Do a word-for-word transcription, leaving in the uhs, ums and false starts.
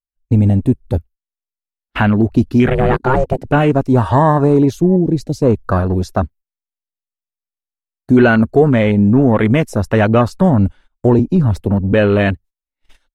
niminen tyttö. Hän luki kirjoja kaiket päivät ja haaveili suurista seikkailuista. Kylän komein nuori metsästäjä Gaston oli ihastunut Belleen.